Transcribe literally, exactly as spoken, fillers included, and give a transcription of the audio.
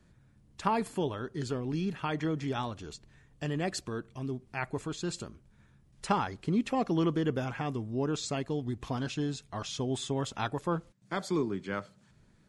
Ty Fuller is our lead hydrogeologist and an expert on the aquifer system. Ty, can you talk a little bit about how the water cycle replenishes our sole source aquifer? Absolutely, Jeff.